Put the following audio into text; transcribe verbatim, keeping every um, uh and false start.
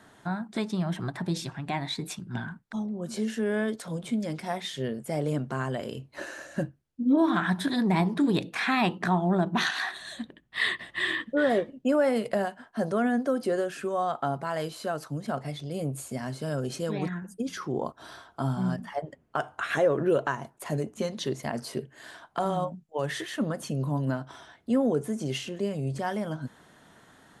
嗯，最近有什么特别喜欢干的事情吗？哦，我其实从去年开始在练芭蕾。哇，这个难度也太高了吧！对，因为呃，很多人都觉得说，呃，芭蕾需要从小开始练起啊，需要有一些舞蹈对呀，基础，呃，嗯才呃还有热爱才能坚持下去。呃，嗯我是什么情况呢？因为我自己是练瑜伽练了很。